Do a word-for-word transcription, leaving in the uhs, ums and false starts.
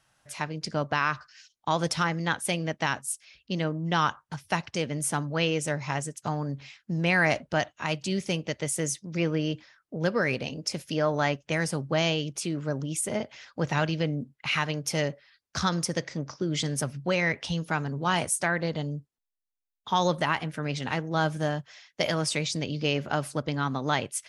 It's having to go back all the time. I'm not saying that that's, you know, not effective in some ways or has its own merit, but I do think that this is really liberating to feel like there's a way to release it without even having to come to the conclusions of where it came from and why it started and all of that information. I love the, the illustration that you gave of flipping on the lights.